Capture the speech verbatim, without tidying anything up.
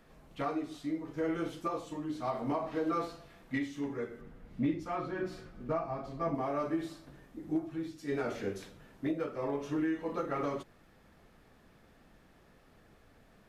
ჯანის სიმართლეს და სულის აღმაფრენას გისურვებ მიწაზეც და აწდა მარადის უფლის წინაშეც მინდა დალოცვილი იყო და გადავ